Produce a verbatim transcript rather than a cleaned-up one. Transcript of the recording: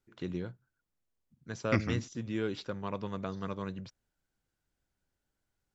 geliyor. Hı Mesela hı. Messi diyor işte Maradona, ben Maradona gibi